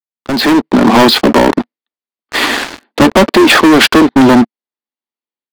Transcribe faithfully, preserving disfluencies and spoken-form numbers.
ganz hinten im Haus verborgen. Dort backte ich früher stundenlang